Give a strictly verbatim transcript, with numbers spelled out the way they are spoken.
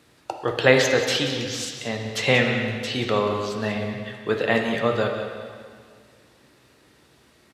Replace the T's in Tim Tebow's name with any other.